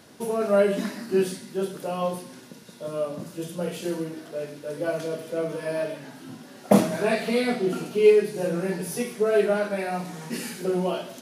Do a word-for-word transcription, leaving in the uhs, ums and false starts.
Fundraising, just just because, uh, just to make sure we they, they got enough to cover that. And, and that camp is for kids that are in the sixth grade right now through what?